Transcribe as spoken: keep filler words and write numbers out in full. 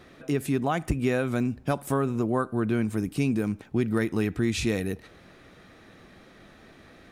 If you'd like to give and help further the work we're doing for the kingdom, we'd greatly appreciate it.